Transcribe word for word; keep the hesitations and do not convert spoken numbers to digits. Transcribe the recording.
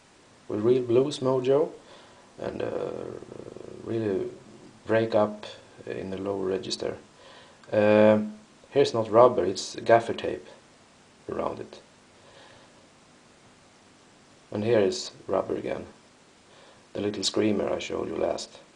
with real blues mojo, and uh, really break up in the low register. Uh, here's not rubber, it's gaffer tape around it. And here is rubber again, the little screamer I showed you last.